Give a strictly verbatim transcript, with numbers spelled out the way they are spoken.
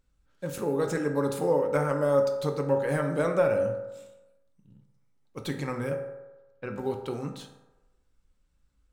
En fråga till er båda två. Det här med att ta tillbaka hemvändare. Vad tycker ni om det? Är det på gott och ont?